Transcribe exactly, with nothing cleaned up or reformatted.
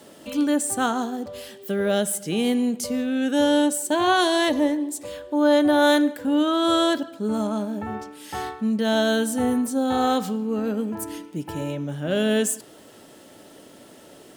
Sod thrust into the silence where none could applaud. Dozens of worlds became hers.